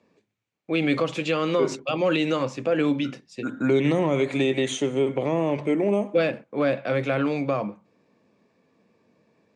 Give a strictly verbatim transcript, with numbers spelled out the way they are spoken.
Oui, mais quand je te dis un nain, c'est Le, vraiment les nains, c'est pas le hobbit. C'est... le nain avec les, les cheveux bruns un peu longs là? Ouais, ouais, avec la longue barbe.